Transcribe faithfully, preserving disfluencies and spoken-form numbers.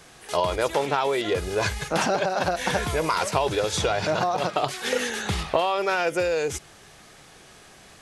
哦，你要封他为颜是吧？你要马超比较帅。哦，那这。